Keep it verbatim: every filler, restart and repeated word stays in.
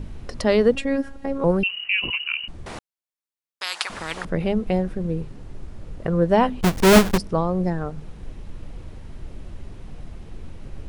To tell you the truth, I'm only beg your pardon for him and for me. And with that, he threw his long gown.